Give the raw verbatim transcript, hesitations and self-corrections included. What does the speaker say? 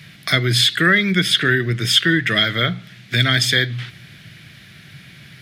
I was screwing the screw with the screwdriver. Then I said,